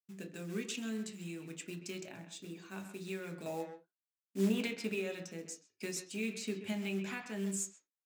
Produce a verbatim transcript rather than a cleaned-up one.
that the original interview, which we did actually half a year ago, needed to be edited because due to pending patents,